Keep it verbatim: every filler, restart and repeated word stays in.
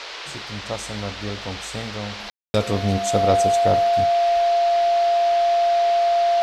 Siedzący tymczasem nad wielką księgą, zaczął w niej przewracać kartki.